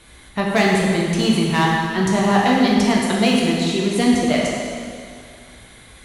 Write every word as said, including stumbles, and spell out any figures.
Her friends had been teasing her, and to her own intense amazement she resented it.